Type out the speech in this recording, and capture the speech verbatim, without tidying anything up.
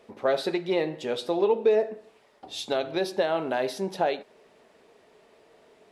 And press it again just a little bit. Snug this down nice and tight.